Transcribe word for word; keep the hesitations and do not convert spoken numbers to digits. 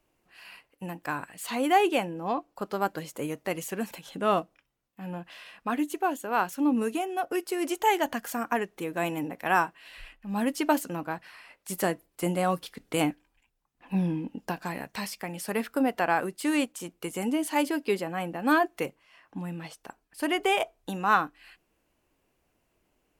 なんか最大限の言葉として言ったりするんだけど、あのマルチバースはその無限の宇宙自体がたくさんあるっていう概念だから、マルチバースの方が実は全然大きくて、うん、だから確かにそれ含めたら宇宙一って全然最上級じゃないんだなって思いました。それで今